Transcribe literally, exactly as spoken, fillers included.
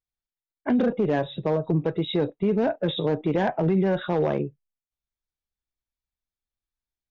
En retirar-se de la competició activa es retirà a l'illa de Hawaii.